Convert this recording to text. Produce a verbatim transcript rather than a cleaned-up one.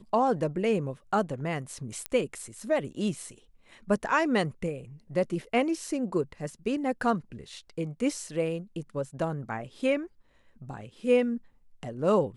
all the blame of other men's mistakes is very easy, but I maintain that if anything good has been accomplished in this reign, it was done by him, by him alone.